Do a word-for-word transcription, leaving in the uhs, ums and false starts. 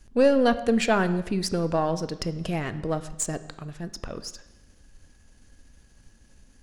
Will left them shying a few snowballs at a tin can Bluff had set on a fence post.